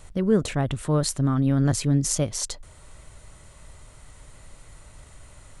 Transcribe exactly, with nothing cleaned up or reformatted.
They will try to force them on you unless you insist.